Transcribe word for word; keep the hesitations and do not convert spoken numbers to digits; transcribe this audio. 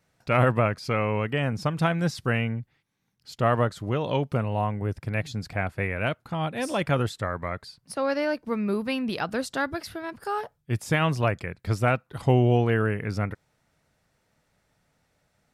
Starbucks. So again, sometime this spring, Starbucks will open along with Connections Cafe at Epcot and like other Starbucks. So are they like removing the other Starbucks from Epcot? It sounds like it because that whole area is under